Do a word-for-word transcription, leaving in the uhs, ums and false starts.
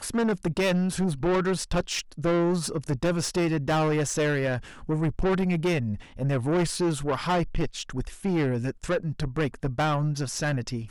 Spokesmen of the Gens whose borders touched those of the devastated Dalias area were reporting again, and their voices were high-pitched with fear that threatened to break the bounds of sanity.